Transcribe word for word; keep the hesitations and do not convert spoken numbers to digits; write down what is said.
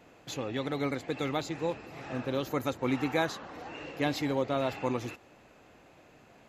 Yo creo que el respeto es básico entre dos fuerzas políticas que han sido votadas por los